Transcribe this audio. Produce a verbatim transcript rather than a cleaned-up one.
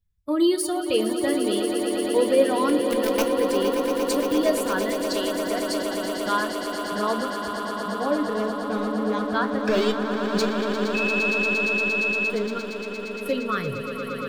उणिवीह सौ टेहतरि में ओबेरॉन उन वक़्त जे छटीह सालनि जे डच अदाकार रॉबर्ट वॉलडर्फ सां मुलाक़ात कई, जंहिं फिल्म फिल्मायो।